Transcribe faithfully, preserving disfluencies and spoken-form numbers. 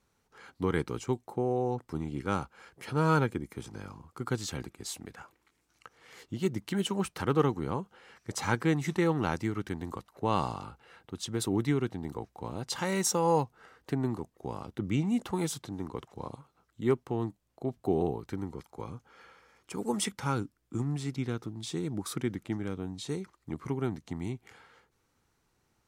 노래도 좋고 분위기가 편안하게 느껴지네요. 끝까지 잘 듣겠습니다. 이게 느낌이 조금씩 다르더라고요. 작은 휴대용 라디오로 듣는 것과 또 집에서 오디오로 듣는 것과 차에서 듣는 것과 또 미니통에서 듣는 것과 이어폰 꽂고 듣는 것과 조금씩 다 음질이라든지 목소리 느낌이라든지 프로그램 느낌이